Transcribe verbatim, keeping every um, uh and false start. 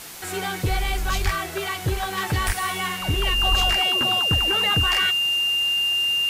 Si no quieres bailar, mira aquí no das la talla. Mira cómo vengo, no me aparas.